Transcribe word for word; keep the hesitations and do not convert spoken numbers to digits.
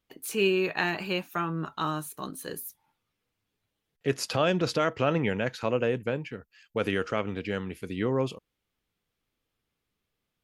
to uh, hear from our sponsors. It's time to start planning your next holiday adventure. Whether you're traveling to Germany for the Euros